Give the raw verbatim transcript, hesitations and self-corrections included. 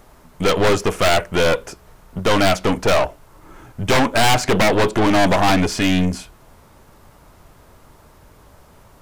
that was the fact that don't ask, don't tell. Don't ask about what's going on behind the scenes.